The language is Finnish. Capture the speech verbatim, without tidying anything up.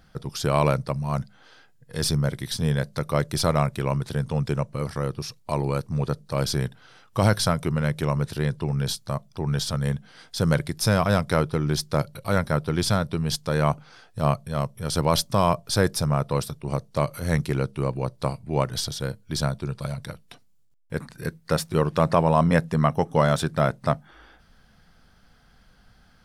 ajatuksia alentamaan esimerkiksi niin, että kaikki sadan kilometrin tuntinopeusrajoitusalueet muutettaisiin kahdeksankymmentä kilometriin tunnista, tunnissa, niin se merkitsee ajankäytöllistä, ajankäytön lisääntymistä ja, ja, ja, ja se vastaa seitsemäntoistatuhatta henkilötyövuotta vuodessa se lisääntynyt ajankäyttö. Et, et tästä joudutaan tavallaan miettimään koko ajan sitä, että